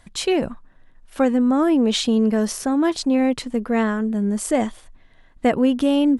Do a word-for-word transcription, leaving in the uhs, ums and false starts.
two. For the mowing machine goes so much nearer to the ground than the scythe that we gain